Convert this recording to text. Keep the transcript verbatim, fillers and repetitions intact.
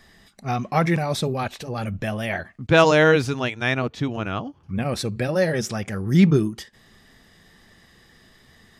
Um, Audrey and I also watched a lot of Bel Air. Bel Air is in like nine oh two one oh? No, so Bel Air is like a reboot